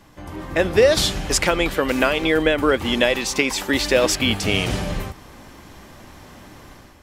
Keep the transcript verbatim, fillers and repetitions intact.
And this is coming from a nine-year member of the United States Freestyle Ski Team.